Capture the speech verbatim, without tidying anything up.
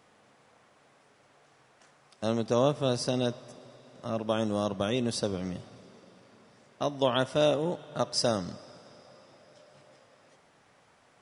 المتوفى سنة أربع وأربعين وسبعمائة. الضعفاء أقسام: